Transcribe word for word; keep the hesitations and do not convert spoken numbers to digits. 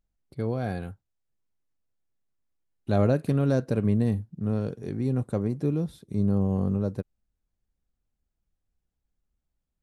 Qué bueno. La verdad que no la terminé. No, eh, vi unos capítulos y no, no la terminé.